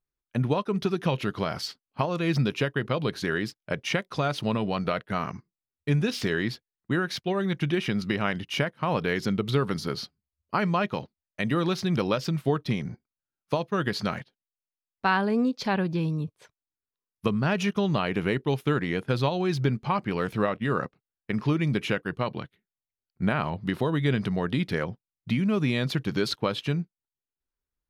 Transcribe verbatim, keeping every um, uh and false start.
And welcome to the Culture Class, Holidays in the Czech Republic series at Czech Class one oh one dot com. In this series, we are exploring the traditions behind Czech holidays and observances. I'm Michael, and you're listening to Lesson fourteen, Walpurgis Night. Pálení čarodějnic. The magical night of April thirtieth has always been popular throughout Europe, including the Czech Republic. Now, before we get into more detail, do you know the answer to this question?